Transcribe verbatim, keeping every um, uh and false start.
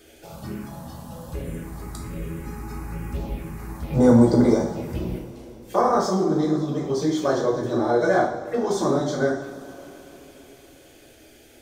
Meu, muito obrigado. Fala, nação rubro-negra, tudo bem com vocês? Flash Geral T V na área. Galera, emocionante, né?